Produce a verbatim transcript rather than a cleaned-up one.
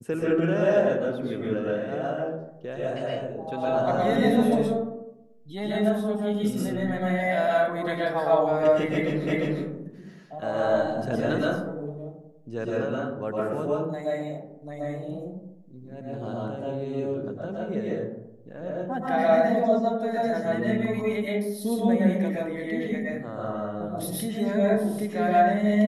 सिल मिल रहा है, कुछ मिल रहा है यार। क्या है, चलो। अब ये नहीं सोचो, ये नहीं सोचो कि किसी ने मैंने अ, कोई रखा होगा कि अ, झरना। झरना, वाटरफॉल। नहीं नहीं। यार नहाता भी है, ये गाता भी है यार। हाँ, गाने का मतलब झरने में कोई एक सुर नहीं निकलती है, ठीक है। हाँ। उसकी जो है उसके गाने